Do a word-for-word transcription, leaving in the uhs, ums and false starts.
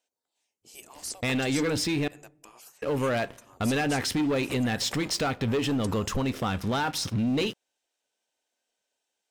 He also and uh, you're going to see him over at uh, Monadnock Speedway in that street stock division. They'll go twenty-five laps. Nate